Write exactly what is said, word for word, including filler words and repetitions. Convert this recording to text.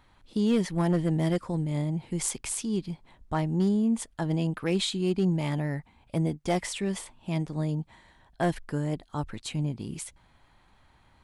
He is one of the medical men who succeed by means of an ingratiating manner in the dexterous handling of good opportunities.